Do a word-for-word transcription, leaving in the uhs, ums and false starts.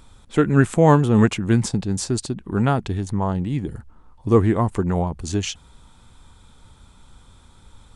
Certain reforms on which Vincent insisted were not to his mind either, although he offered no opposition.